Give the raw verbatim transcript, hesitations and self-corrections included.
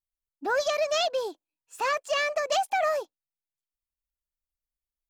ロイヤルネイビーサーチ&デストロイ。